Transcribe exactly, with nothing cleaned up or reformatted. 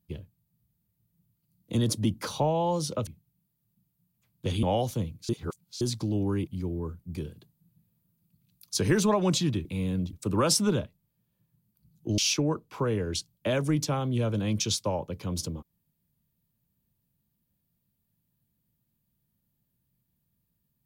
you. And it's because of you that he all things, his glory, your good. So here's what I want you to do. And for the rest of the day, short prayers every time you have an anxious thought that comes to mind.